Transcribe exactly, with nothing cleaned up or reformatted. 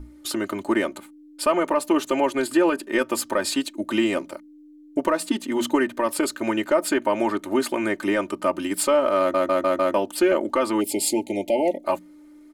конкурентов. Самое простое, что можно сделать, это спросить у клиента. Упростить и ускорить процесс коммуникации поможет высланная клиенту таблица, а в столбце указывается ссылка на товар, а